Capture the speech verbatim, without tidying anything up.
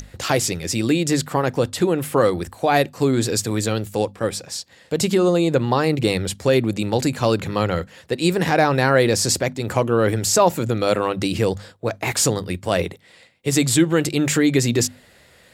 enticing as he leads his chronicler to and fro with quiet clues as to his own thought process, particularly the mind games played with the multicolored kimono that even had our narrator suspecting Kogoro himself of the murder on D-Hill were excellently played. His exuberant intrigue as he dis-